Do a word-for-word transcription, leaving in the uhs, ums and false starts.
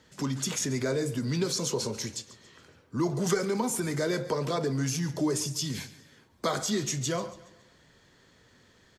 politique sénégalaise de mille neuf cent soixante-huit. Le gouvernement sénégalais prendra des mesures coercitives. Parti étudiant,